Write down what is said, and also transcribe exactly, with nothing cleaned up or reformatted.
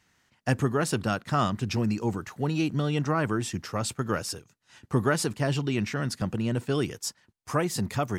at Progressive dot com to join the over twenty-eight million drivers who trust Progressive. Progressive Casualty Insurance Company and Affiliates. Price and coverage